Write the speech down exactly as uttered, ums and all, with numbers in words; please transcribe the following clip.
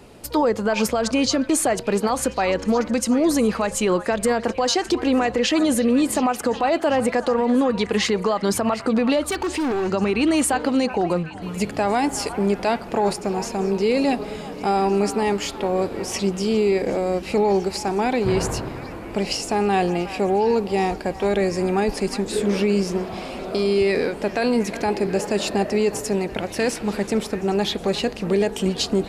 Это даже сложнее, чем писать, признался поэт. Может быть, музы не хватило. Координатор площадки принимает решение заменить самарского поэта, ради которого многие пришли в главную самарскую библиотеку, филологом Ириной Исаковной Коган. Диктовать не так просто на самом деле. Мы знаем, что среди филологов Самары есть профессиональные филологи, которые занимаются этим всю жизнь. И тотальный диктант – это достаточно ответственный процесс. Мы хотим, чтобы на нашей площадке были отличники.